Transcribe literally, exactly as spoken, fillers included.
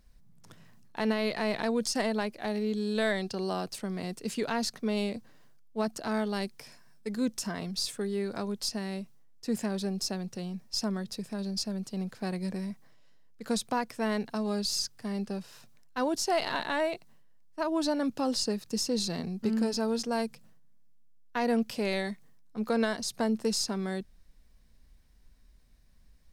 And I, I, I would say like I learned a lot from it. If you ask me what are like the good times for you, I would say two thousand seventeen, summer two thousand seventeen in Kvergere. Because back then I was kind of, I would say I, I that was an impulsive decision because mm. I was like, I don't care. I'm gonna spend this summer